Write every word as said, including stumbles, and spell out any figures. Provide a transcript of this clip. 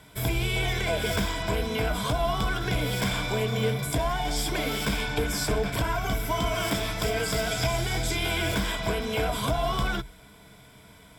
Feel it when you hold me, when you touch me, it's so powerful. There's an energy when you hold me.